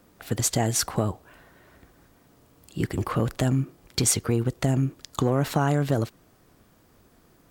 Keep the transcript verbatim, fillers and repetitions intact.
for the status quo. You can quote them, disagree with them, glorify or vilify.